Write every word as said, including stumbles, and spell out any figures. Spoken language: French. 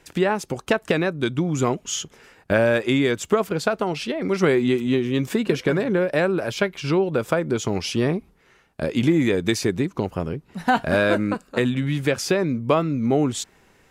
piastres pour quatre canettes de douze onces. Euh, et tu peux offrir ça à ton chien. Moi, il y, y a une fille que je connais, là, elle, à chaque jour de fête de son chien, euh, il est décédé, vous comprendrez, euh, elle lui versait une bonne moule